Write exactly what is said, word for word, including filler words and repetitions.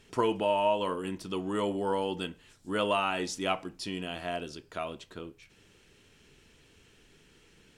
pro ball or into the real world and realize the opportunity I had as a college coach.